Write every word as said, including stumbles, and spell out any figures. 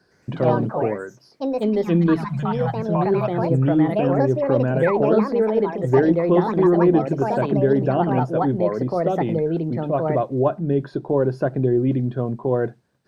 tone chords. In this, in this, in this new family of chromatic chords, very closely related to the secondary dominance, to the secondary dominance that we've already studied. We talked about what makes a chord a secondary leading tone chord.